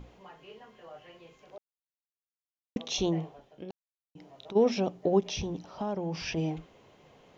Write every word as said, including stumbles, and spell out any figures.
очень тоже очень хорошие